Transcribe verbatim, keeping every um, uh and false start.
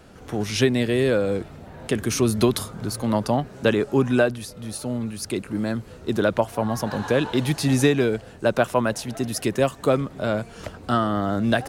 pour générer euh, quelque chose d'autre de ce qu'on entend, d'aller au-delà du, du son du skate lui-même et de la performance en tant que telle, et d'utiliser le, la performativité du skater comme euh, un acte